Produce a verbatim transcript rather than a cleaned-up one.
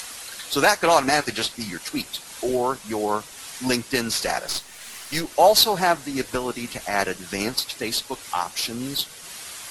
So that could automatically just be your tweet or your LinkedIn status. You also have the ability to add advanced Facebook options